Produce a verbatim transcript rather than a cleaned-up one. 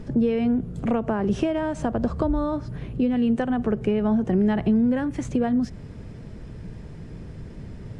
Lleven ropa ligera, zapatos cómodos y una linterna porque vamos a terminar en un gran festival musical.